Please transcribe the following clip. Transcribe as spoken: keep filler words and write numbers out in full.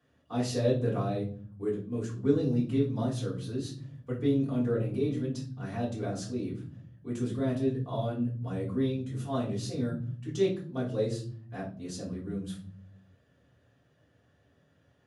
I said that I would most willingly give my services, but being under an engagement, I had to ask leave, which was granted on my agreeing to find a singer to take my place at the assembly rooms.